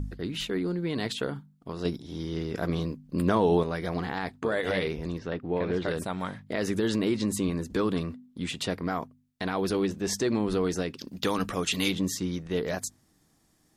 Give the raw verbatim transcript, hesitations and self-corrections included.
like, are you sure you want to be an extra? I was like, yeah, I mean, no, like, I want to act, but right, hey. Right. And he's like, well, there's a, somewhere. Yeah, I was like, there's an agency in this building. You should check them out. And I was always, the stigma was always like, don't approach an agency. They're, that's